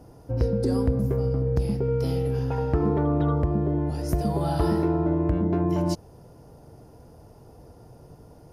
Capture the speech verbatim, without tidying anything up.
Don't forget that I was the one that you